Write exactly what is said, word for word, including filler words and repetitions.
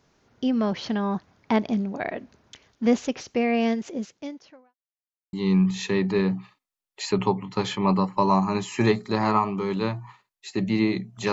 emotional, and inward. This experience is interesting. Şeyde işte toplu taşımada falan hani sürekli her an böyle işte biri